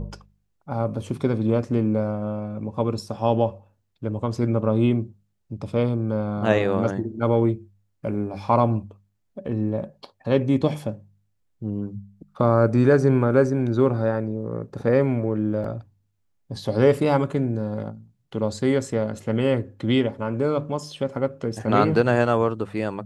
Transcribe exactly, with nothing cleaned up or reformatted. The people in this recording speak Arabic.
آه، بشوف كده فيديوهات لمقابر الصحابة، لمقام سيدنا إبراهيم. أنت فاهم؟ آه، ايوه المسجد ايوه. النبوي، الحرم، ال- الحاجات دي تحفة. مم. فدي لازم لازم نزورها يعني. أنت فاهم؟ والسعودية فيها أماكن آه، تراثية سيا- إسلامية كبيرة. احنا عندنا في مصر شوية حاجات احنا إسلامية. عندنا هنا برضه في